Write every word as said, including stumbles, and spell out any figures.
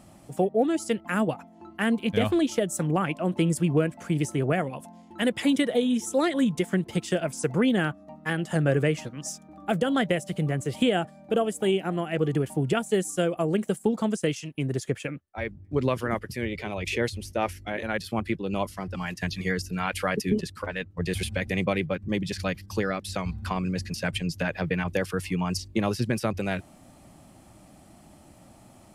for almost an hour, and it yeah. definitely shed some light on things we weren't previously aware of, and it painted a slightly different picture of Sabrina and her motivations. I've done my best to condense it here, but obviously I'm not able to do it full justice, so I'll link the full conversation in the description. I would love for an opportunity to kind of like share some stuff, and I just want people to know up front that my intention here is to not try to discredit or disrespect anybody, but maybe just like clear up some common misconceptions that have been out there for a few months. You know, this has been something that